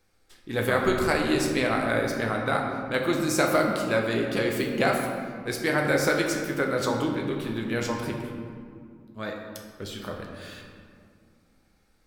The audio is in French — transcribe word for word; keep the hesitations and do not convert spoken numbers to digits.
Il avait un peu trahi Esmeralda, mais à cause de sa femme qui avait, qui avait fait gaffe, Esmeralda savait que c'était un agent double et donc il est devenu agent triple. Ouais. Je suis te rappelle.